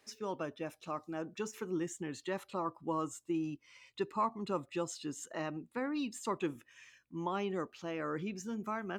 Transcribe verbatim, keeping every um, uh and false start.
feel about Jeff Clark. Now, just for the listeners, Jeff Clark was the Department of Justice, um, very sort of minor player. He was an environmental